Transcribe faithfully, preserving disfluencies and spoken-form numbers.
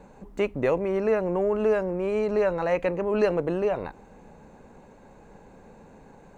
จิ๊กเดี๋ยวมีเรื่องนู้นเรื่องนี้เรื่องอะไรกันก็ไม่รู้เรื่องมันเป็นเรื่องอ่ะ